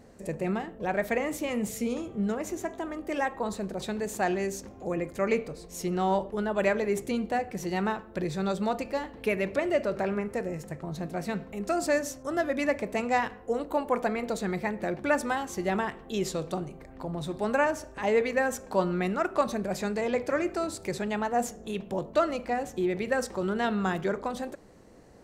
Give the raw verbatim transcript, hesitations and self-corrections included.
este tema, la referencia en sí no es exactamente la concentración de sales o electrolitos, sino una variable distinta que se llama presión osmótica, que depende totalmente de esta concentración. Entonces, una bebida que tenga un comportamiento semejante al plasma se llama isotónica. Como supondrás, hay bebidas con menor concentración de electrolitos que son llamadas hipotónicas y bebidas con una mayor concentración